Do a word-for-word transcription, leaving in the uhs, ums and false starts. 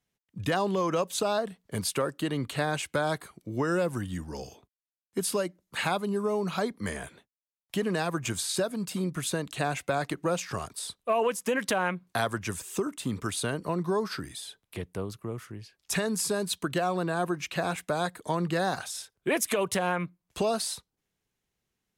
Download Upside and start getting cash back wherever you roll. It's like having your own hype man. Get an average of seventeen percent cash back at restaurants. Oh, it's dinner time. Average of thirteen percent on groceries. Get those groceries. ten cents per gallon average cash back on gas. It's go time. Plus,